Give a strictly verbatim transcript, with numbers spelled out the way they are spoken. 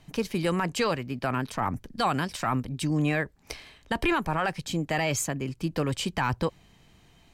che è il figlio maggiore di Donald Trump, Donald Trump Junior La prima parola che ci interessa del titolo citato